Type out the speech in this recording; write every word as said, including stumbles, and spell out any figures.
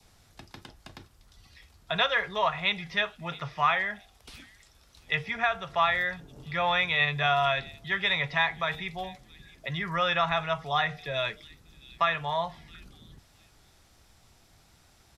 Another little handy tip with the fire, if you have the fire going and uh, you're getting attacked by people and you really don't have enough life to fight them off,